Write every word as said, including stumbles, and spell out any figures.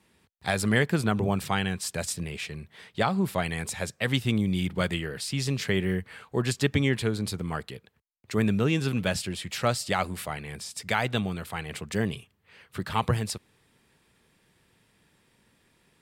As America's number one finance destination, Yahoo Finance has everything you need, whether you're a seasoned trader or just dipping your toes into the market. Join the millions of investors who trust Yahoo Finance to guide them on their financial journey. For comprehensive